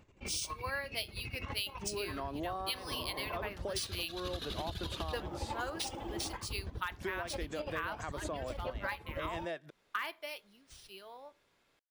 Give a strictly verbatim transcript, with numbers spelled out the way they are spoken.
sure that you could think to, you know, Emily and everybody listening, in the, world that oftentimes the most listened to podcast like they, do, they don't have a solid plan right now. And that I bet you feel